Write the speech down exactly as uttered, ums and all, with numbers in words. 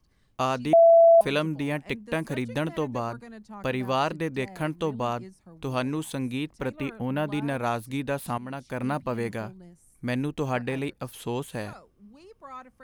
ਆਦਿ ਫਿਲਮ ਦੀਆਂ ਟਿਕਟਾਂ ਖਰੀਦਣ ਤੋਂ ਬਾਅਦ ਪਰਿਵਾਰ ਦੇ ਦੇਖਣ ਤੋਂ ਬਾਅਦ ਤੁਹਾਨੂੰ ਸੰਗੀਤ ਪ੍ਰਤੀ ਉਨ੍ਹਾਂ ਦੀ ਨਾਰਾਜ਼ਗੀ ਦਾ ਸਾਹਮਣਾ ਕਰਨਾ ਪਵੇਗਾ। ਮੈਨੂੰ ਤੁਹਾਡੇ ਲਈ ਅਫ਼ਸੋਸ ਹੈ।